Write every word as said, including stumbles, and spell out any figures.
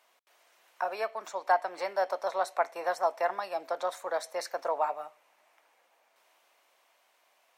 Havia consultat amb gent de totes les partides del terme i amb tots els forasters que trobava.